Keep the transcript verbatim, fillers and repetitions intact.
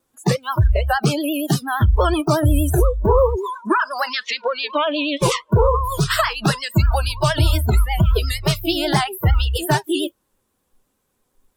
Señor, estabilisma, pony police. Run when you see pony police. Hide when you see pony police. Me say, he make me feel like semi is a thief.